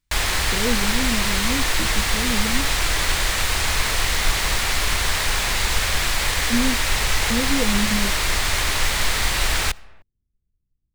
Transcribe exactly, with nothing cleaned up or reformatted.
Três anos, né? Fica três anos. Uns nove anos, né?